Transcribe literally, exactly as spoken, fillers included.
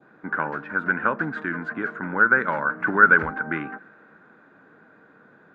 College has been helping students get from where they are to where they want to be.